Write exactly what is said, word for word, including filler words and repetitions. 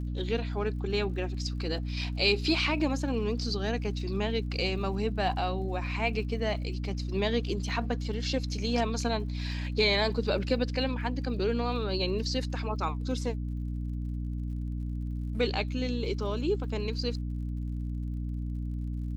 غير حوار الكلية والجرافيكس وكده، آآ في حاجة مثلًا من وأنتِ صغيرة كانت في دماغِك، آآ موهبة أو حاجة كده كانت في دماغِك أنتِ حابة تcareer shift ليها مثلًا؟ يعني أنا كنت قبل كده باتكلم مع حد كان بيقول إن هو يعني نِفْسه يفتح مطعم، دكتور س بالأكل الإيطالي، فكان نِفْسه يف